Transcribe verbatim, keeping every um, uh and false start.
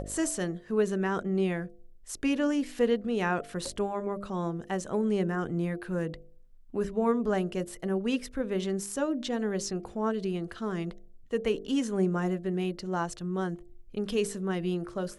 Sisson, who is a mountaineer, speedily fitted me out for storm or calm as only a mountaineer could. With warm blankets and a week's provisions so generous in quantity and kind that they easily might have been made to last a month in case of my being closely